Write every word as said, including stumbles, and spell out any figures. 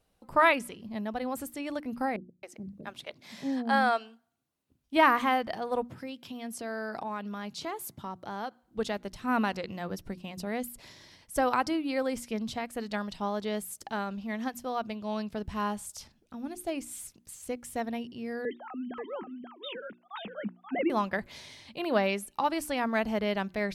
crazy, and nobody wants to see you looking crazy. I'm just kidding. Mm. Um, yeah, I had a little pre-cancer on my chest pop up, which at the time I didn't know was precancerous. So I do yearly skin checks at a dermatologist um, here in Huntsville. I've been going for the past, I want to say s- six, seven, eight years. Maybe longer. Anyways, obviously I'm redheaded. I'm fair